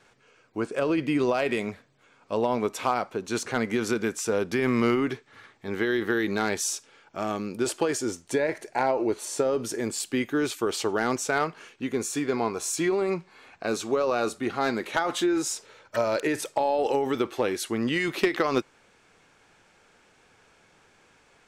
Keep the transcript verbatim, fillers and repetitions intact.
with L E D lighting along the top. It just kind of gives it its uh, dim mood, and very, very nice. Um, this place is decked out with subs and speakers for surround sound. You can see them on the ceiling as well as behind the couches. Uh, it's all over the place. When you kick on the